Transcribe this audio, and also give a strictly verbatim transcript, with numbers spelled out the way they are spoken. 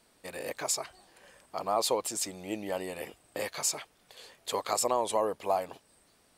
yere e kasa ana so te se nua nua yere e kasa to kasa na so reply no